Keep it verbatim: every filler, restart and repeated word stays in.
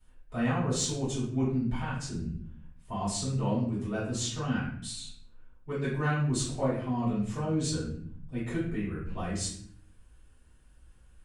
They are a sort of wooden pattern, fastened on with leather straps. When the ground was quite hard and frozen, they could be replaced